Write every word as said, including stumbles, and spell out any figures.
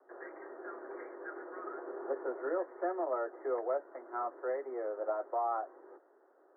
This is real similar to a Westinghouse radio that I bought